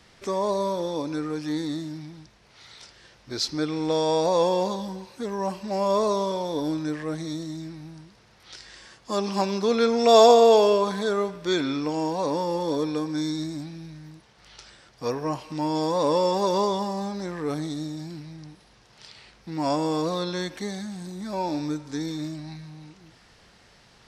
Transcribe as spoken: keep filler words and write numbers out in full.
الشيطان الرجيم بسم الله الرحمن الرحيم الحمد لله رب العالمين الرحمن الرحيم مالك يوم الدين